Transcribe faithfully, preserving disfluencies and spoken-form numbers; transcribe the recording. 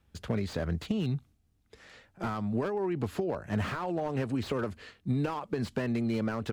twenty seventeen. Um, where were we before? And how long have we sort of not been spending the amount